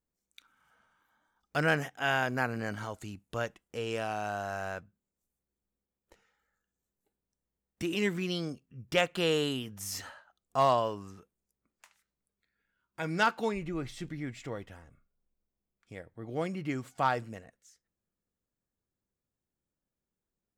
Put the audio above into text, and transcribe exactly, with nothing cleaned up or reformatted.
an un, uh, not an unhealthy, but a uh, the intervening decades of. I'm not going to do a super huge story time here. We're going to do five minutes.